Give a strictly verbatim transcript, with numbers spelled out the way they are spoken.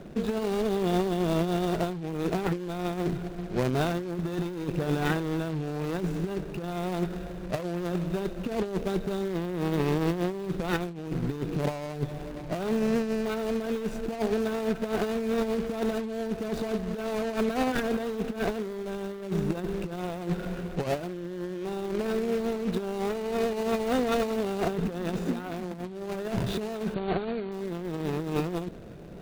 جاءه الأعمى وما يدريك لعله يزكى أو يذكر فتنفعه الذكرى أما من استغنى فأنت له تصدى وما عليك ألا يزكى وأما من جاءك يسعى وهو يخشى فأنت